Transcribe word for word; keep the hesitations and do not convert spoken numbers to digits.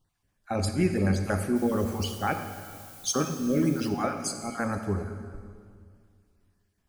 Els vidres de fluorofosfat són molt inusuals a la natura.